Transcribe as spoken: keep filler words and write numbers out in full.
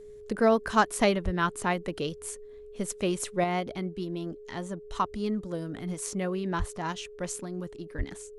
The girl caught sight of him outside the gates, his face red and beaming as a poppy in bloom and his snowy mustache bristling with eagerness.